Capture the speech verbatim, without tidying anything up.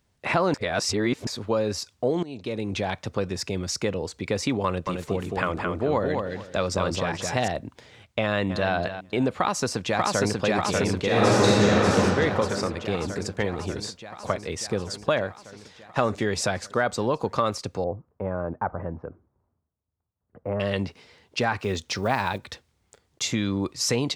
Helen Chaos series was only getting Jack to play this game of Skittles because he wanted the forty-pound reward that was on Jack's head. And uh, in the process of Jack starting to play the game, getting very focused on the game because apparently he was quite a Skittles player, Helen Fury Sykes grabs a local constable and apprehends him. And Jack is dragged to Saint